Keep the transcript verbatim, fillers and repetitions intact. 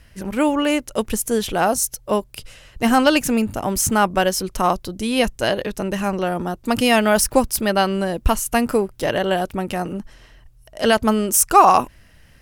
liksom roligt och prestigelöst, och det handlar liksom inte om snabba resultat och dieter, utan det handlar om att man kan göra några squats medan pastan kokar, eller att man kan eller att man ska